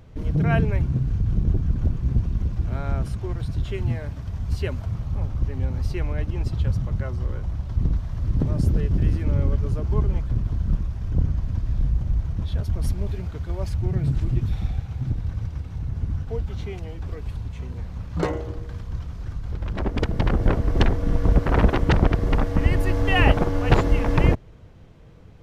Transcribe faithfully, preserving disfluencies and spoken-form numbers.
Нейтральный. А скорость течения семь. Ну, примерно семь и один сейчас показывает. У нас стоит резиновый водозаборник. Сейчас посмотрим, какова скорость будет по течению и против течения. тридцать пять! Почти!